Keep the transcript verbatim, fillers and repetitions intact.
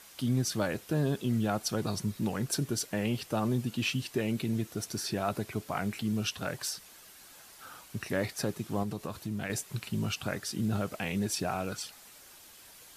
ging es weiter im Jahr zweitausendneunzehn, das eigentlich dann in die Geschichte eingehen wird, dass das Jahr der globalen Klimastreiks. Und gleichzeitig waren dort auch die meisten Klimastreiks innerhalb eines Jahres.